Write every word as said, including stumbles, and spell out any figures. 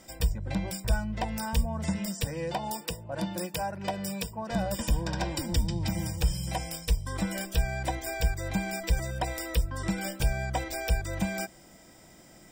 siempre buscando un amor sincero para entregarle mi corazón.